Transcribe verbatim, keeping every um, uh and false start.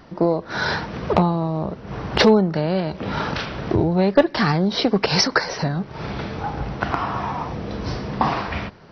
그 어, 좋은데 왜 그렇게 안 쉬고 계속 하세요?